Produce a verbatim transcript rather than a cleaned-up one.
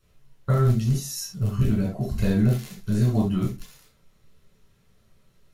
un BIS rue de la Courtelle, zéro deux,